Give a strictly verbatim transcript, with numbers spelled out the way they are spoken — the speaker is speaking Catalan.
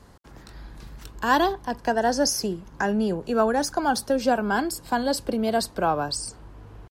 Ara et quedaràs ací, al niu, i veuràs com els teus germans fan les primeres proves.